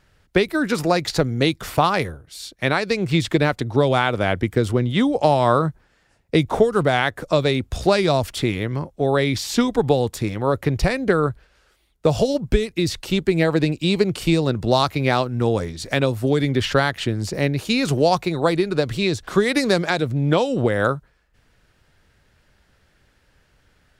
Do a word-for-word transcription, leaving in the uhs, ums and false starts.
Baker just likes to make fires, and I think he's going to have to grow out of that because when you are a quarterback of a playoff team or a Super Bowl team or a contender, the whole bit is keeping everything even keel and blocking out noise and avoiding distractions, and he is walking right into them. He is creating them out of nowhere.